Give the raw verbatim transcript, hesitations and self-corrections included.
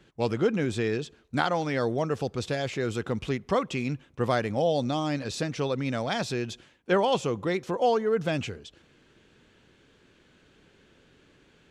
Well, the good news is, not only are wonderful pistachios a complete protein, providing all nine essential amino acids, they're also great for all your adventures.